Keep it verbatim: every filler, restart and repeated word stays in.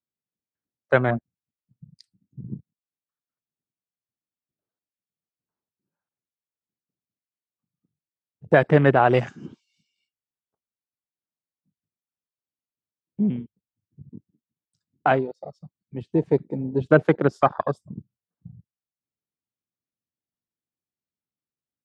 تمام. تعتمد عليها. إمم. أيوه صح، صح. مش دي فك مش ده الفكر الصح أصلًا.